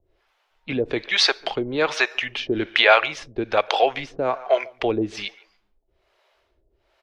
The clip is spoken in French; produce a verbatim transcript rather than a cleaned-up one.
Il effectue ses premières études chez le piariste de Dabrovița en Polésie.